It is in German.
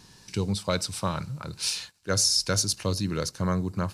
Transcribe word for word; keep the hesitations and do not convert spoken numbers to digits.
störungsfrei zu fahren. Also das, das ist plausibel, das kann man gut nachvollziehen.